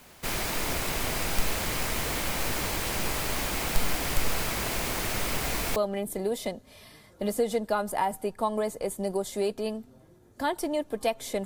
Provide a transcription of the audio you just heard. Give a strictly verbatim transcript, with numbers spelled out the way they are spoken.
Permanent solution. The decision comes as the Congress is negotiating continued protection